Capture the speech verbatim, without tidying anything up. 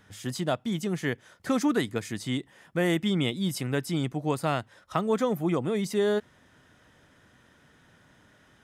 时期呢毕竟是特殊的一个时期，为避免疫情的进一步扩散，韩国政府有没有一些